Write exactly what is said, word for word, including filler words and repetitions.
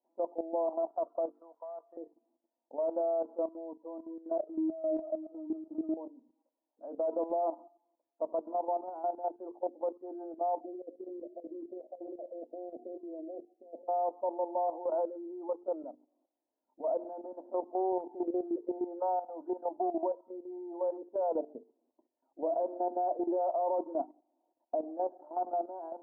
اتقوا الله حق تقاته ولا تموتن إلا وأنتم مسلمون. عباد الله، فقد مر معنا في الخطبة الماضية الحديث حول حقوق المصطفى صلى الله عليه وسلم، وأن من حقوقه الإيمان بنبوته ورسالته، وأننا إذا أردنا أن نفهم معنى